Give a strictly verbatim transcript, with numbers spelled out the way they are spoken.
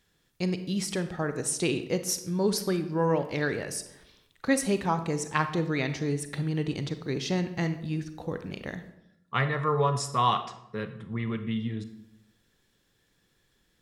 in the eastern part of the state. It's mostly rural areas. Chris Haycock is Active Reentry's Community Integration and Youth Coordinator. I never once thought that we would be used